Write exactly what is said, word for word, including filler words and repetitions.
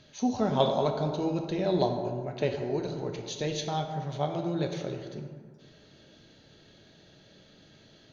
Vroeger hadden alle kantoren T L-lampen, maar tegenwoordig wordt dit steeds vaker vervangen door L E D-verlichting.